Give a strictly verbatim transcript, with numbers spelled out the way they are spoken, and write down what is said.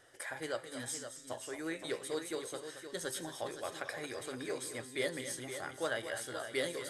开黑的毕竟是早说，因为有时候就是认识亲朋好友吧，他开黑有时候你有时间，别人没时间，反过来也是的，别人有时